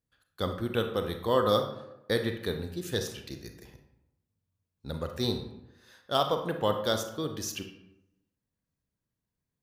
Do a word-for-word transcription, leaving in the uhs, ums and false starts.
Computer پر record اور edit کرنے کی فیسلٹی دیتے ہیں۔ نمبر تین، آپ اپنے پوڈ کاسٹ کو ڈسٹری